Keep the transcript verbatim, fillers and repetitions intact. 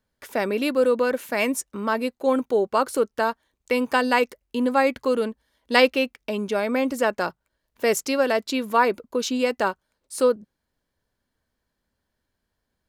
family बरोबर fans मागी कोण पोवपाक सोदता तेंकां लायक इनवायट करून लायक एक एन्जॉयमेंट जाता फेस्टिवलाची वायब कशी येता सो